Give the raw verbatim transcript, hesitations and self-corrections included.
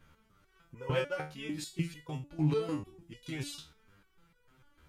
não é daqueles que ficam pulando e que